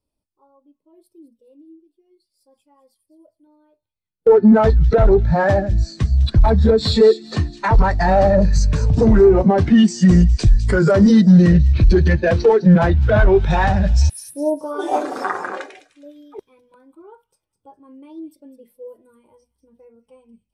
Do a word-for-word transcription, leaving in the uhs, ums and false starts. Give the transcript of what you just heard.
I'll be posting gaming videos such as Fortnite, Fortnite Battle Pass. I just shit out my ass, booted up my P C, cause I need need to get that Fortnite Battle Pass. Fall Guys, League and Minecraft, but my main's gonna be Fortnite as it's my favorite game.